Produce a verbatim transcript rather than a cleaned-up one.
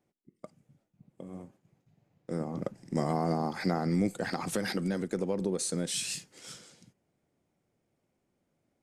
آه، ما احنا عن ممكن احنا عارفين احنا بنعمل كده برضو، بس ماشي.